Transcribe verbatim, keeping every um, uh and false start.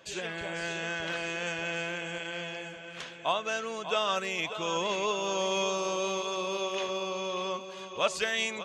آبروداری کن واسه این